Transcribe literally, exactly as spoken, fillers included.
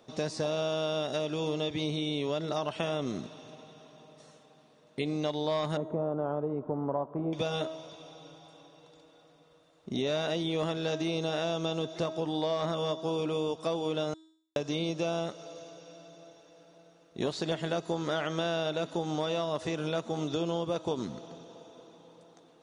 تساءلون به والأرحام إن الله كان عليكم رقيبا يا أيها الذين آمنوا اتقوا الله وقولوا قولا سديدا يصلح لكم أعمالكم ويغفر لكم ذنوبكم